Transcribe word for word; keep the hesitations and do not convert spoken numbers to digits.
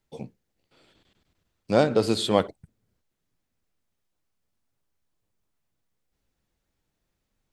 Ne? Das ist schon mal